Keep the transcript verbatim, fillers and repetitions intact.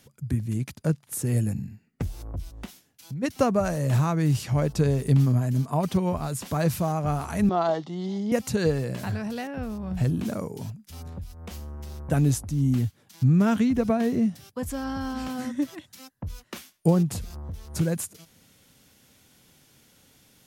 Bewegt erzählen. Mit dabei habe ich heute in meinem Auto als Beifahrer einmal die Jette. Hallo, hallo. Hello. Dann ist die Marie dabei. What's up? Und zuletzt